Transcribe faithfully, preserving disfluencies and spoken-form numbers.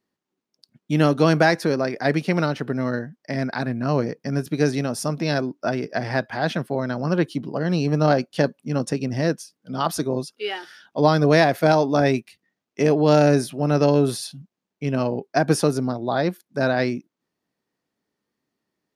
you know, going back to it, like I became an entrepreneur and I didn't know it. And it's because, you know, something I, I, I had passion for and I wanted to keep learning, even though I kept, you know, taking hits and obstacles. Yeah. Along the way, I felt like it was one of those, you know, episodes in my life that I